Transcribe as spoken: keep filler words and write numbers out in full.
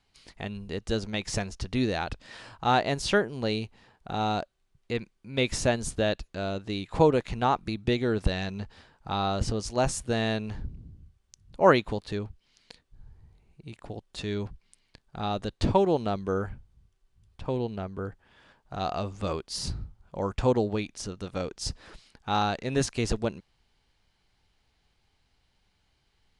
And it does make sense to do that. Uh, and certainly, uh, it makes sense that uh, the quota cannot be bigger than, uh, so it's less than or equal to, equal to uh, the total number, total number uh, of votes, or total weights of the votes. Uh, in this case, it wouldn't